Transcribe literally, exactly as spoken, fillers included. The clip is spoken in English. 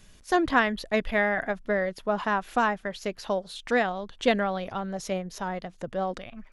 Sometimes a pair of birds will have five or six holes drilled, generally on the same side of the building.